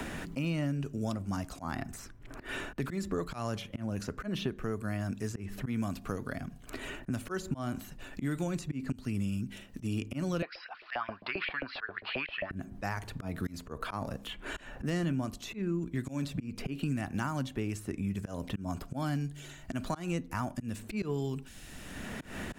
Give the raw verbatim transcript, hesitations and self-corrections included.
and one of my clients. The Greensboro College Analytics Apprenticeship Program is a three-month program. In the first month, you're going to be completing the Analytics Foundation certification backed by Greensboro College. Then in month two, you're going to be taking that knowledge base that you developed in month one and applying it out in the field